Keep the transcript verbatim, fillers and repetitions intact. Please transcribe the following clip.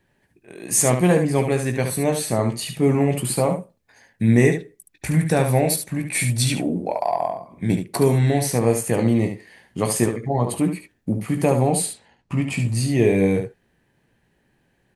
C'est un peu la mise en place des personnages, c'est un petit peu long tout ça, mais plus t'avances, plus tu te dis, waouh, mais comment ça va se terminer? Genre, c'est vraiment un truc où plus t'avances, plus tu te dis, euh,